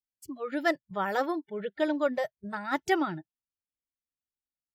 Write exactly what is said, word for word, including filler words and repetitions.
മുഴുവൻ വളവും പുഴുക്കളും കൊണ്ട് നാറ്റമാണ്.